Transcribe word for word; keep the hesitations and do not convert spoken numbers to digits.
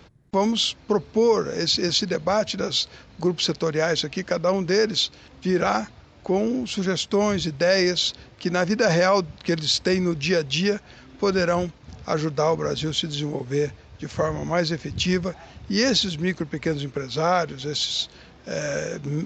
Vamos propor esse, esse debate dos grupos setoriais aqui, cada um deles virá com sugestões, ideias que na vida real que eles têm no dia a dia poderão ajudar o Brasil a se desenvolver de forma mais efetiva. E esses micro e pequenos empresários, esses é,